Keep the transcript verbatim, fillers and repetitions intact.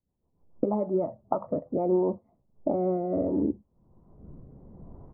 في الهادية أكتر يعني. آم،